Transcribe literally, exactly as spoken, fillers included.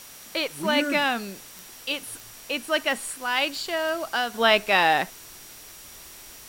It's Weird. like um, it's it's like a slideshow of like a